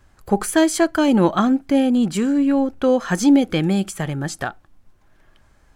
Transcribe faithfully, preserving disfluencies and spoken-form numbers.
国際社会の安定に重要と初めて明記されました。